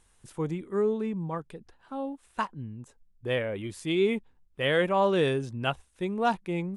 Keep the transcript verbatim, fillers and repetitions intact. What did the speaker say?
It's for the early market. How fattened. There, you see? There it all is, nothing lacking.